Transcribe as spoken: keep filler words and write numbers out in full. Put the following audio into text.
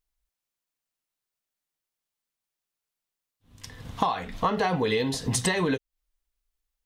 Hi, I'm Dan Williams, and today we're looking